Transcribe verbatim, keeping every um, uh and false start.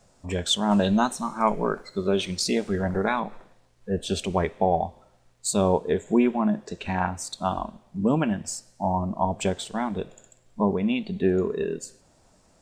objects around it, and that's not how it works, because as you can see, if we render it out, it's just a white ball. So if we want it to cast um, luminance on objects around it, what we need to do is